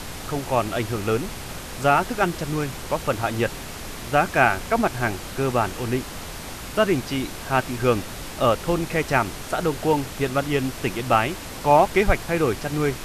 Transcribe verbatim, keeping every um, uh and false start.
không còn ảnh hưởng lớn, giá thức ăn chăn nuôi có phần hạ nhiệt, giá cả các mặt hàng cơ bản ổn định. Gia đình chị Hà Thị Hường ở thôn Khe Tràm, xã Đông Cuông, huyện Văn Yên, tỉnh Yên Bái có kế hoạch thay đổi chăn nuôi